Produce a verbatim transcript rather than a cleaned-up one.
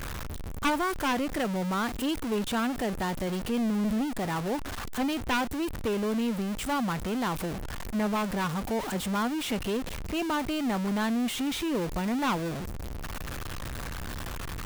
આવા કાર્યક્રમોમાં એક વેચાણકર્તા તરીકે નોંધણી કરાવો અને તાત્વિક તેલોને વેચવા માટે લાવો. નવા ગ્રાહકો અજમાવી શકે તે માટે નમૂનાની શીશીઓ પણ લાવો.